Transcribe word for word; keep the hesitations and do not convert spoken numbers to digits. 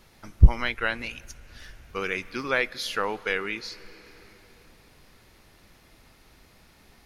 and pomegranate, but I do like strawberries.